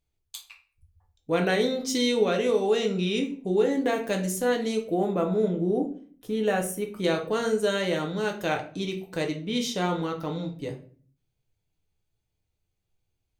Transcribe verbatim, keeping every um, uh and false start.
Wananchi walio wengi huenda kanisani kuomba Mungu kila siku ya kwanza ya mwaka ili kukaribisha mwaka mpya.